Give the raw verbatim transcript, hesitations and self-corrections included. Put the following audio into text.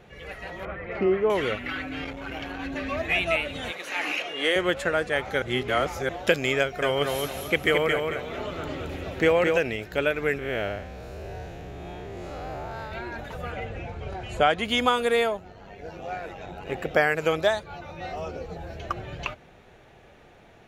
ठीक हो गया नहीं नहीं ये बछड़ा चेक कर ही दस धनी दा क्रॉस के प्योर प्योर धनी कलर पिंड में है। साजी की मांग रहे हो? एक पैंठ दोंदा है